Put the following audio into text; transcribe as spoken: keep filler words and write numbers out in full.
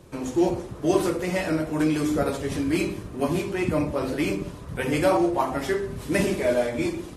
उसको बोल सकते हैं एंड अकॉर्डिंगली उसका रजिस्ट्रेशन भी वहीं पे कंपल्सरी रहेगा, वो पार्टनरशिप नहीं कहलाएगी।